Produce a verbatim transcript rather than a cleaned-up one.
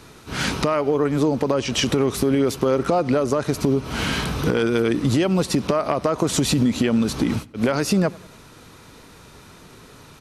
та організовано подачу чотирьох стволів ес пе ер ка для захисту ємності, а також сусідніх ємностей. Для гасіння